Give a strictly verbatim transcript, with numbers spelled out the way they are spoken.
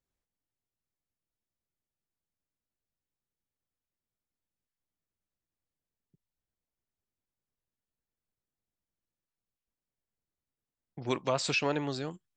Wo, warst du schon mal im Museum?